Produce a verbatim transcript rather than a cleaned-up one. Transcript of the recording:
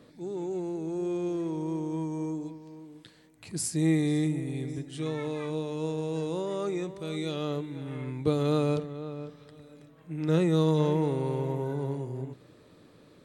کسی جای پیامبر نیام